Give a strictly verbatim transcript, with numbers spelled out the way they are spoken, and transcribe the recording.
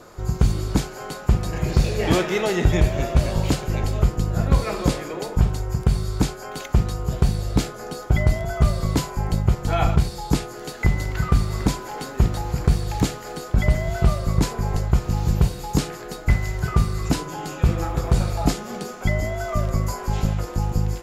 dua kilo jadi.